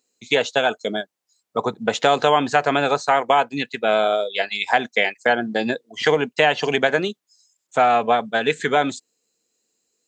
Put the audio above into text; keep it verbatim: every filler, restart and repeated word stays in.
فيها اشتغل كمان. فكنت بشتغل طبعا من الساعه تمانية لغايه الساعه أربعة، الدنيا بتبقى يعني هلكه يعني فعلا، والشغل بتاعي شغل بدني، فبلف بقى